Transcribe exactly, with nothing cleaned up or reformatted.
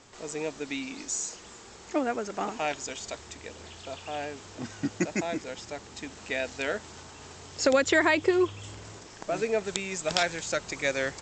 Buzzing of the bees. Oh, that was a bomb. The hives are stuck together. The hive, the hives are stuck together. So what's your haiku? Buzzing of the bees, the hives are stuck together.